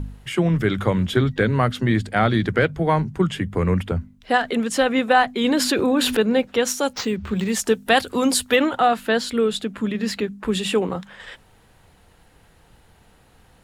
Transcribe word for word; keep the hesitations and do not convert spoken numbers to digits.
Velkommen til Danmarks mest ærlige debatprogram, Politik på en onsdag. Her inviterer vi hver eneste uge spændende gæster til politisk debat uden spin og fastlåste politiske positioner.